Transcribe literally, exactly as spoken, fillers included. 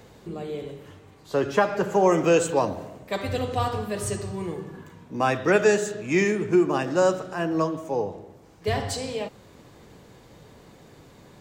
La ele. So chapter four and verse one. Capitolul patru, versetul unu. My brothers, you whom I love and long for. De aceea